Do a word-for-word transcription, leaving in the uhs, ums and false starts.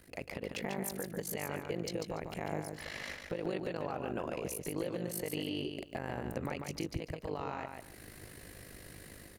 I could have transferred the sound into a podcast, but it would have been a lot of noise. They live in the city. Um, the mics do pick up a lot.